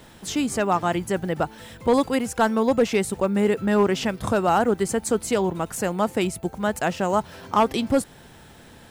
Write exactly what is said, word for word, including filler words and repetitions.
ისევ აღარ იძებნება. ბოლო კვირის განმავლობაში ეს უკვე მეორე შემთხვევაა, როდესაც სოციალურმა ქსელმა Facebook-მა წაშალა ალტ-ინფოს